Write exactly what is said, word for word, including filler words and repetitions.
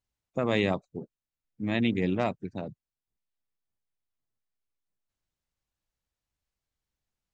पता भाई आपको, मैं नहीं खेल रहा आपके साथ।